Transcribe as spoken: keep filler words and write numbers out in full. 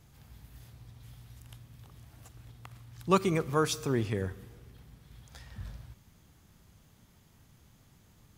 Looking at verse three here.